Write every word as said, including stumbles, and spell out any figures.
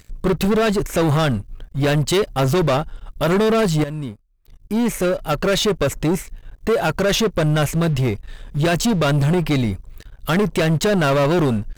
पृथ्वीराज चौहान यांचे आजोबा अर्णोराज यांनी इ स अकराशे पस्तीस ते अकराशे पन्नास मध्ये याची बांधणी केली आणि त्यांच्या नावावरून